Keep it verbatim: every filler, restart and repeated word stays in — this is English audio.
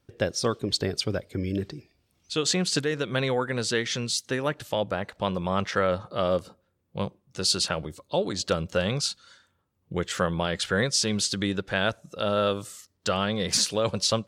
that circumstance for that community. So it seems today that many organizations, they like to fall back upon the mantra of, well, this is how we've always done things, which from my experience seems to be the path of dying a slow and some